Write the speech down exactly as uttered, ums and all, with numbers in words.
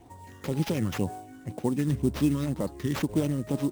かけちゃいましょう。これでね、普通のなんか定食屋のおかず